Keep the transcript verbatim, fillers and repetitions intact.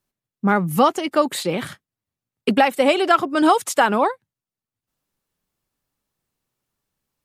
Maar wat ik ook zeg, ik blijf de hele dag op mijn hoofd staan, hoor.